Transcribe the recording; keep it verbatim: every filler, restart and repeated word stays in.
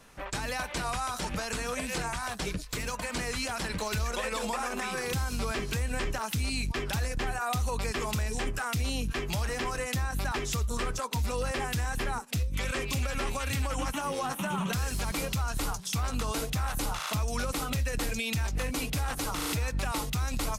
Dale hasta abajo, perreo infragante. Quiero que me digas el color de los monos navegando en pleno así. Dale para abajo que eso me gusta a mí. More morenaza, yo tu rocho con flow de la NASA. Que retumbe el bajo al ritmo el WhatsApp, WhatsApp. Lanza, ¿qué pasa? Yo ando de casa. Fabulosamente terminaste en mi casa. Esta banca,